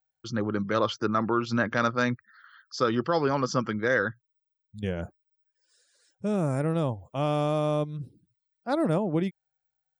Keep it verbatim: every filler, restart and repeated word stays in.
and they would embellish the numbers and that kind of thing. So you're probably onto something there. Yeah. Uh, I don't know. Um, I don't know. What do you?